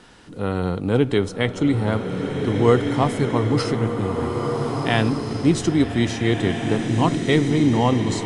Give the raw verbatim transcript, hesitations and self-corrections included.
uh, narratives actually have the word kafir or mushrik written in them. And it needs to be appreciated that not every non-Muslim